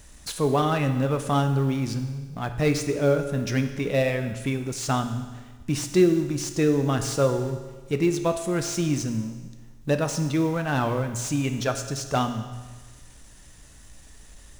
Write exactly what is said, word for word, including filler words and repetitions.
As for why and never find the reason, I pace the earth and drink the air and feel the sun. Be still, be still, my soul, it is but for a season. Let us endure an hour and see injustice done.